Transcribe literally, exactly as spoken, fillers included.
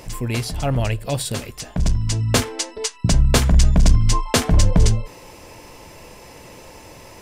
for this harmonic oscillator.